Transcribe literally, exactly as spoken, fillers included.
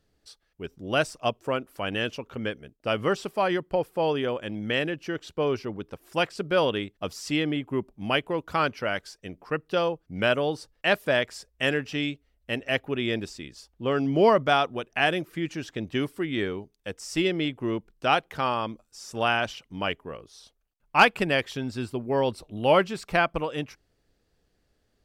with less upfront financial commitment. Diversify your portfolio and manage your exposure with the flexibility of C M E Group micro contracts in crypto, metals, F X, energy, and equity indices. Learn more about what adding futures can do for you at cmegroup.com slash micros. iConnections is the world's largest capital interest